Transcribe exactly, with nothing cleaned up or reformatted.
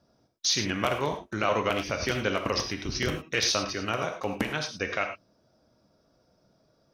Sin embargo, la organización de la prostitución es sancionada con penas de cárcel.